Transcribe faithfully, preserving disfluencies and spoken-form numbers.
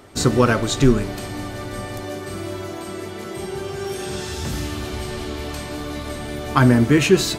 of what I was doing. I'm ambitious